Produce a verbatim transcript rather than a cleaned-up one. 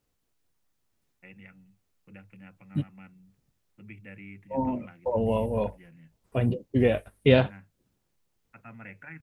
lain yang udah punya pengalaman lebih dari tujuh oh, tahun lah gitu. Oh, wow, wow. Panjang juga, ya. Nah, kata mereka